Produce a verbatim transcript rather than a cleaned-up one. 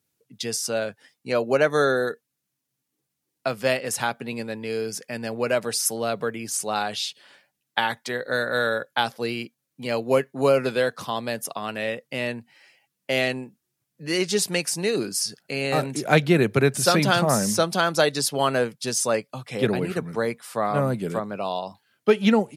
just, uh, you know, whatever event is happening in the news, and then whatever celebrity slash actor or, or athlete, you know, what, what are their comments on it? And, and it just makes news. And uh, I get it, but at the same time, sometimes I just want to just like, okay, I need a break from, no, I get from it. it all. But you know,